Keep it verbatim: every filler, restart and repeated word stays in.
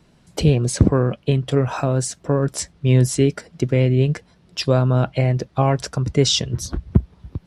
Teams for inter-house sports, music, debating, drama and art competitions.